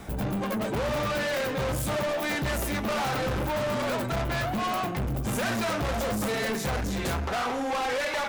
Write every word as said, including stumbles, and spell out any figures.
Oi, eu sou e nesse bar eu vou, eu também vou. Seja noite ou seja dia, pra rua ele